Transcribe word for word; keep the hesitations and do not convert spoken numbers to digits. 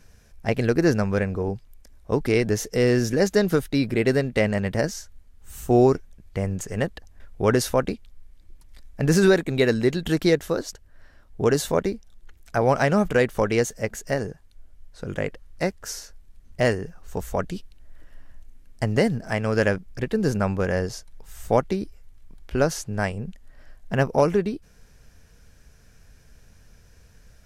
I can look at this number and go, okay, this is less than fifty, greater than ten, and it has four tens in it. What is forty? And this is where it can get a little tricky at first. What is forty? I want I know I have to write forty as X L. So I'll write X L for forty. And then I know that I've written this number as forty plus nine, and I've already